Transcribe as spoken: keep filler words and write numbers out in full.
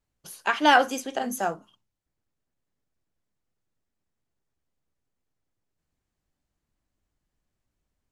احلى قصدي سويت اند ساور.